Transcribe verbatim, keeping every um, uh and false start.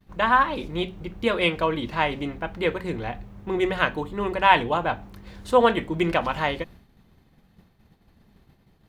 ได้นิดนิดเดียวเองเกาหลีไทยบินแป๊บเดียวก็ถึงแล้วมึงบินไปหากูที่นู่นก็ได้หรือว่าแบบช่วงวันหยุดกูบินกลับมาไทยก็